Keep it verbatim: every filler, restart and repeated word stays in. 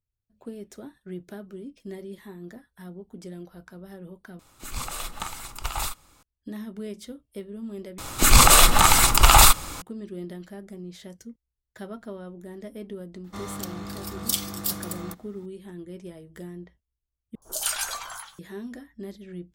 kwetwa Republic nari ihanga ahabw'okugira ngu hakaba hariho kabaka. Nahabwekyo ebiro mwenda rukumi rwenda nkaaga n'ishatu Kabaka wa Buganda Edward Muteesa wa kabiri akaba mukuru w'ihanga rya Uganda. Ihanga nari